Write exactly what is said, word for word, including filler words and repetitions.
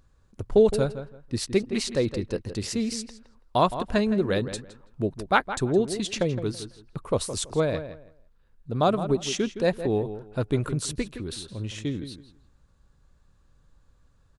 The porter distinctly stated that the deceased, after paying the rent, walked back towards his chambers across the square, the mud of which should therefore have been conspicuous on his shoes.